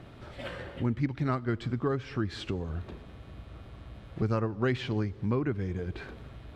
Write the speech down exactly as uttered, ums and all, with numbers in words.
when people cannot go to the grocery store without a racially motivated